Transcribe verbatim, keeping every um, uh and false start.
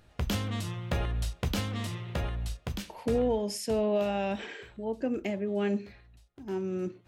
Cool. So uh, welcome, everyone. Um,